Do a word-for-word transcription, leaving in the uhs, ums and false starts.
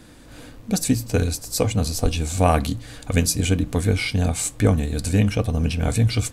Best fit to jest coś na zasadzie wagi, a więc jeżeli powierzchnia w pionie jest większa, to ona będzie miała większy wpływ